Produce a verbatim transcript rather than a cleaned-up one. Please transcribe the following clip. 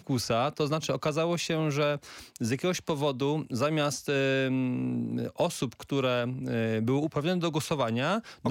Kusa, to znaczy okazało się, że z jakiegoś powodu zamiast y, osób, które y, były uprawnione do głosowania, okay.